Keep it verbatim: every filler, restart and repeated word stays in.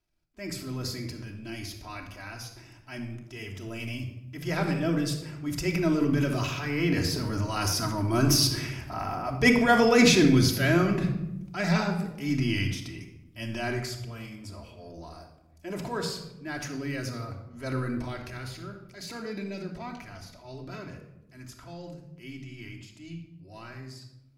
Thanks for listening to the Nice Podcast. I'm Dave Delaney. If you haven't noticed, we've taken a little bit of a hiatus over the last several months. Uh, a big revelation was found. I have A D H D, and that explains a whole lot. And of course, naturally, as a veteran podcaster, I started another podcast all about it, and it's called A D H D Wise